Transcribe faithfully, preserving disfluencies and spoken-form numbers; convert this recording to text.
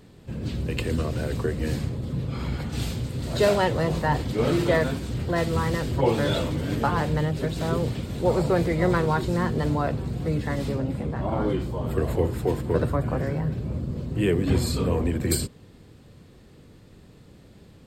They came out and had a great game. Joe went with that Derek led lineup for the first five minutes or so. What was going through your mind watching that, and then what were you trying to do when you came back on? For the fourth, fourth quarter? For the fourth quarter, yeah. Yeah, we just you know, needed to get